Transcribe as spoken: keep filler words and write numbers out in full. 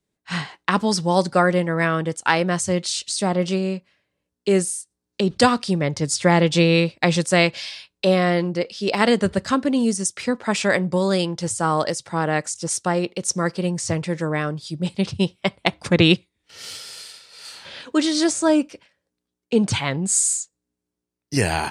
Apple's walled garden around its iMessage strategy is a documented strategy, I should say. And he added that the company uses peer pressure and bullying to sell its products, despite its marketing centered around humanity and equity, which is just like intense. Yeah.